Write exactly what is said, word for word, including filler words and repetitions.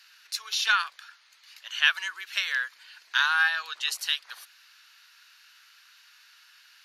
to a shop and having it repaired, I will just take the